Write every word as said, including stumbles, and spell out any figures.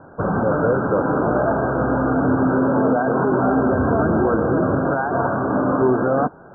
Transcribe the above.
That is